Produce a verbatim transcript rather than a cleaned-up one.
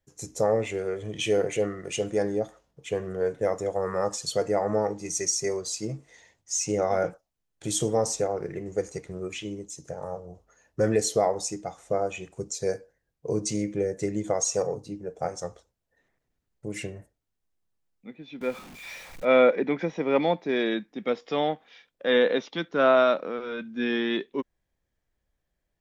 De temps, je, je- j'aime, j'aime bien lire. J'aime lire des romans, que ce soit des romans ou des essais aussi, sur, euh, plus souvent sur les nouvelles technologies, et cetera. Ou même les soirs aussi, parfois, j'écoute euh, Audible, des livres anciens Audible, par exemple. Ou je... Ok, super. Euh, et donc ça, c'est vraiment tes, tes passe-temps. Et est-ce que tu as des